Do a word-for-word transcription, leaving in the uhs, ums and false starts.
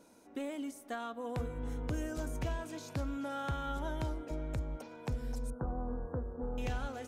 Пели с тобой, было сказочно нам. Солнце смеялось